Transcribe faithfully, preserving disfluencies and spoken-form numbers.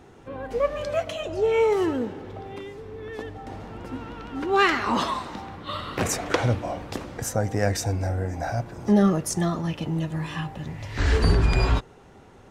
Let me look at you. Wow. That's incredible. It's like the accident never even happened. No, it's not like it never happened.